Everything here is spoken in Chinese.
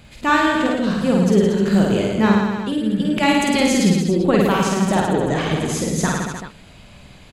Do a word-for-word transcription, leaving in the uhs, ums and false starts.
大家就觉得哇，叶永志很可怜，那应应该这件事情不会发生在我的孩子身上。